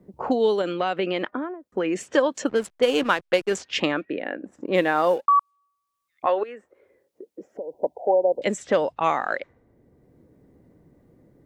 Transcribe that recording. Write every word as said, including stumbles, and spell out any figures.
cool and loving, and honestly, still to this day, my biggest champions, you know, always so supportive and still are.